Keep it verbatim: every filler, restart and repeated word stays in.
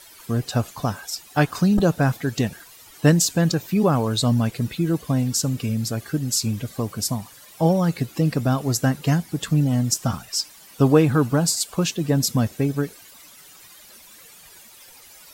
for a tough class. I cleaned up after dinner, then spent a few hours on my computer playing some games I couldn't seem to focus on. All I could think about was that gap between Anne's thighs, the way her breasts pushed against my favorite